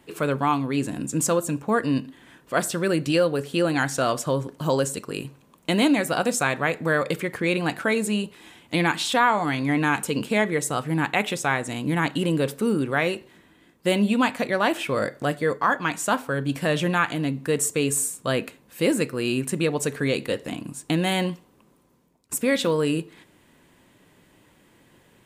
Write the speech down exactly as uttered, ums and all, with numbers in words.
for the wrong reasons. And so it's important for us to really deal with healing ourselves hol- holistically. And then there's the other side, right? Where if you're creating like crazy and you're not showering, you're not taking care of yourself, you're not exercising, you're not eating good food, right? Then you might cut your life short. Like your art might suffer because you're not in a good space, like physically, to be able to create good things. And then spiritually,